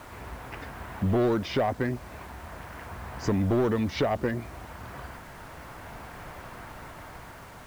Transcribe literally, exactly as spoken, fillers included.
board shopping, some boredom shopping.